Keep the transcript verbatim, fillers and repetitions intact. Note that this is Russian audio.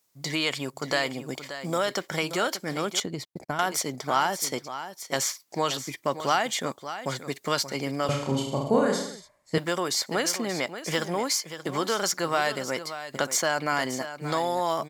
дверью куда-нибудь. Но это пройдет минут через пятнадцать-двадцать. Я, может быть, поплачу, может быть, просто немножко успокоюсь, соберусь с мыслями, вернусь и буду разговаривать рационально. Но